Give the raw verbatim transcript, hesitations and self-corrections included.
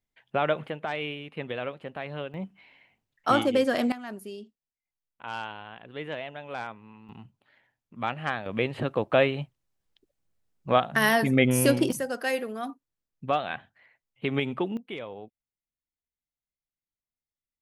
lao động chân tay, thiên về lao động chân tay hơn ấy. Ơ thế Thì bây giờ em đang làm gì? à bây giờ em đang làm bán hàng ở bên Circle K ấy. Vâng, À, thì siêu mình thị Circle K đúng không? vâng ạ. Thì mình cũng kiểu